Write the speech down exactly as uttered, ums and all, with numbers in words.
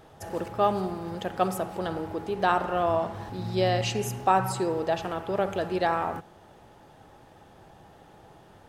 Scurcăm, încercăm să punem în cutii, dar e și spațiu de așa natură, clădirea